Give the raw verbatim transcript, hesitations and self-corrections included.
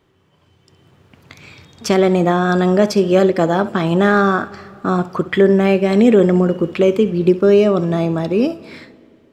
చాలా నిదానంగా చెయ్యాలి కదా. పైన కుట్లు ఉన్నాయి కానీ రెండు మూడు కుట్లు అయితే విడిపోయే ఉన్నాయి. మరి